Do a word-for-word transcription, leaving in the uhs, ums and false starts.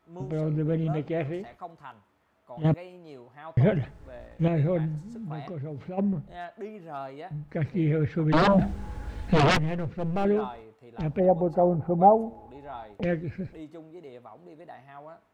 mưu sự sẽ không thành, còn dạ. gây nhiều hao tổn về sức khỏe. Đi rời á thì đi rời thì là đi rời, đi chung với địa võng, đi với đại hao á